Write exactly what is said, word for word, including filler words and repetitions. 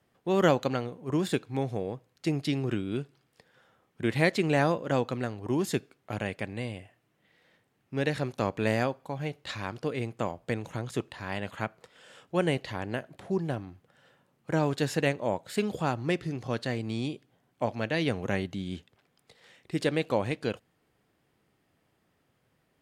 ว่าเรากำลังรู้สึกโมโหจริงๆหรือหรือแท้จริงแล้วเรากำลังรู้สึกอะไรกันแน่เมื่อได้คำตอบแล้วก็ให้ถามตัวเองต่อเป็นครั้งสุดท้ายนะครับว่าในฐานะผู้นำเราจะแสดงออกซึ่งความไม่พึงพอใจนี้ออกมาได้อย่างไรดีที่จะไม่ก่อให้เกิด